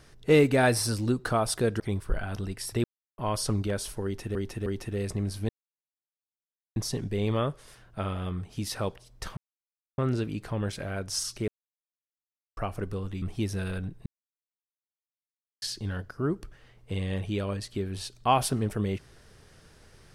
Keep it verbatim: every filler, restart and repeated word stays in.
Hey guys, this is Luke Koska, drinking for AdLeaks. Today, awesome guest for you today. Today, today. His name is Vincent Bema. Um, he's helped tons of e-commerce ads scale profitability. He's a in our group, and he always gives awesome information.